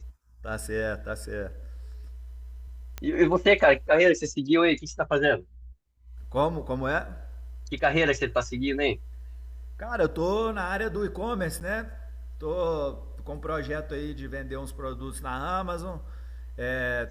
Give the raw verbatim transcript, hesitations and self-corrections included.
Tá certo, tá certo. E, e você, cara, que carreira você seguiu aí? O que você tá fazendo? Como, como é? Que carreira você tá seguindo aí? Cara, eu tô na área do e-commerce, né? Tô com um projeto aí de vender uns produtos na Amazon. É,